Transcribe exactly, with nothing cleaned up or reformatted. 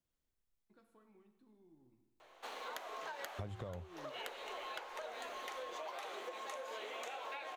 Nunca foi muito radical.